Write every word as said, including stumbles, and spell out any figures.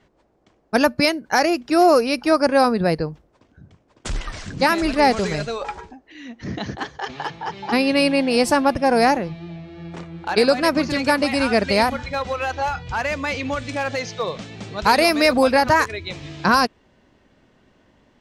मतलब पेन। अरे क्यों ये क्यों कर रहे हो अमित भाई तुम? क्या मिल रहा है तुम्हें? नहीं नहीं नहीं ऐसा मत करो यार। ये लोग ना फिर चिमकांडीगिरी करते यार। बोल रहा था अरे मैं इमोट दिखा रहा था इसको। अरे मैं बोल रहा था हाँ